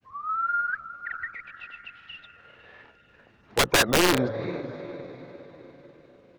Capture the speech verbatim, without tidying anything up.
What that means